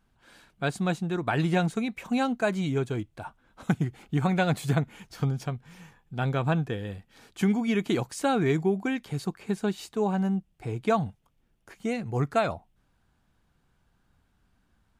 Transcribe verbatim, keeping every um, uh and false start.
말씀하신 대로 만리장성이 평양까지 이어져 있다. 이 황당한 주장 저는 참 난감한데 중국이 이렇게 역사 왜곡을 계속해서 시도하는 배경 그게 뭘까요?